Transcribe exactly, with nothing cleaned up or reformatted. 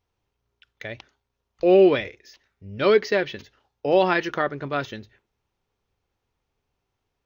Okay? Always. No exceptions. All hydrocarbon combustions